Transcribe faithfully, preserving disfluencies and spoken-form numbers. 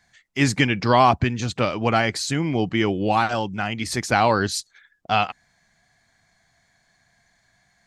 is going to drop in just a, what I assume will be a wild ninety-six hours. Uh,